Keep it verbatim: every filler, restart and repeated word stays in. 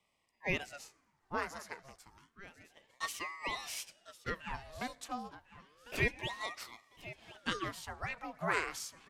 What is this? Why is this happening to me? It's a waste of your mental comprehension and your cerebral grasp